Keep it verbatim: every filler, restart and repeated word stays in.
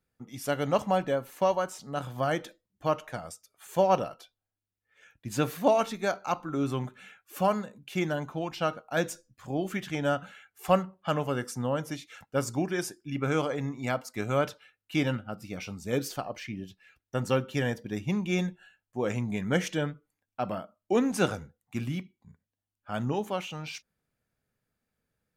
Und ich sage nochmal, der Vorwärts nach Weit Podcast fordert die sofortige Ablösung von Kenan Kocak als Profitrainer von Hannover sechsundneunzig. Das Gute ist, liebe HörerInnen, ihr habt es gehört, Kenan hat sich ja schon selbst verabschiedet. Dann soll Kenan jetzt bitte hingehen, wo er hingehen möchte. Aber unseren geliebten hannoverschen